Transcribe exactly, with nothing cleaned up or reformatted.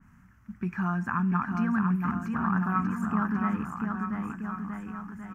because I'm not because dealing I'm with not dealing with it on a scale today, scale today, scale today, scale today.